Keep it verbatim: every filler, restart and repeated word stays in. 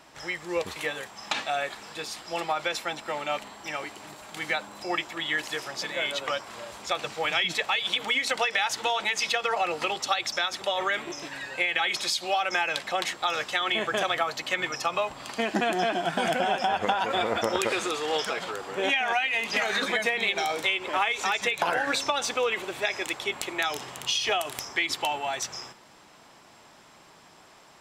We grew up together. Uh, just one of my best friends growing up. You know, we've got forty-three years difference in age, but it's not the point. I used to, I, he, we used to play basketball against each other on a Little Tykes basketball rim, and I used to swat him out of the country, out of the county, and pretend like I was Dikembe Mutombo. Only because it was a Little Tykes rim, right? Yeah, right. And you know, just pretending. And I, I take full responsibility for the fact that the kid can now shove baseball-wise.